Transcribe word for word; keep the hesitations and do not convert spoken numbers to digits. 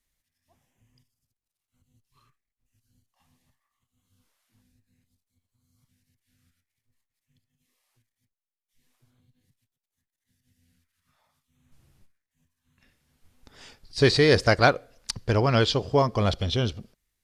Sí, sí, está claro. Pero bueno, eso juegan con las pensiones.